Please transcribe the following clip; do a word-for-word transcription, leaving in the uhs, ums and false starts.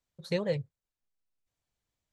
Chút xíu đi.